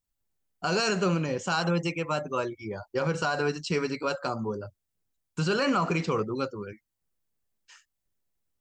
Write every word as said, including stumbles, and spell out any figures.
अगर तुमने सात बजे के बाद कॉल किया या फिर सात बजे छह बजे के बाद काम बोला तो चले नौकरी छोड़ दूंगा तुम्हें।